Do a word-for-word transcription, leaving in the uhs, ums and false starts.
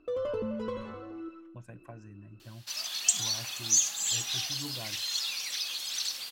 consegue fazer, né? Então, eu acho que esses lugares